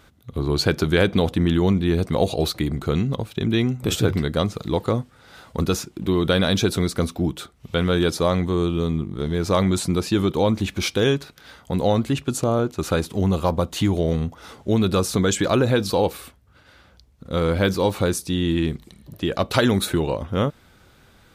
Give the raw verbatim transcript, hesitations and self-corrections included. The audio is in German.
Also es hätte, wir hätten auch die Millionen, die hätten wir auch ausgeben können auf dem Ding. Das, das hätten wir ganz locker. Und das, du, deine Einschätzung ist ganz gut. Wenn wir jetzt sagen würden, wenn wir sagen müssen, das hier wird ordentlich bestellt und ordentlich bezahlt, das heißt ohne Rabattierung, ohne dass zum Beispiel alle Heads Off, äh, Heads Off heißt die, die Abteilungsführer, ja?